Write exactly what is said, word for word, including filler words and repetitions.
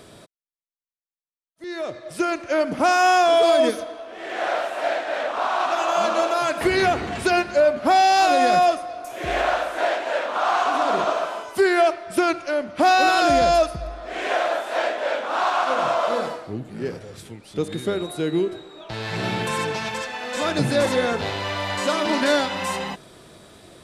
Wir sind im Haus! Wir sind im Haus! Nein, nein, nein, wir sind im Haus! Wir sind im Haus! Wir sind im Haus! Okay. Yeah. Das funktioniert. Das gefällt uns sehr gut. Meine sehr geehrten Damen und Herren,